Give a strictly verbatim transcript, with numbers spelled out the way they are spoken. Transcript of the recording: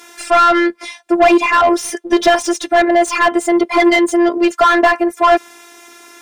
from the White House. The Justice Department has had this independence, and we've gone back and forth